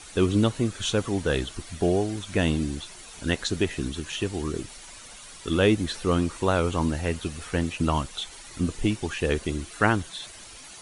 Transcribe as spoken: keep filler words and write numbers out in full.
There was nothing for several days but balls, games, and exhibitions of chivalry, the ladies throwing flowers on the heads of the French knights, and the people shouting, "France!"